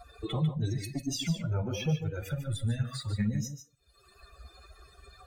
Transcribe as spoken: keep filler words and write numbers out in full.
Pourtant, des expéditions à la recherche de la fameuse mer s'organisent.